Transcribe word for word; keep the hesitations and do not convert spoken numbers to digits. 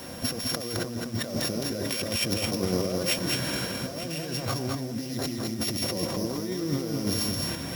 Zostały komunikaty, jak się zachowywać. Na razie zachowują wielki spokój.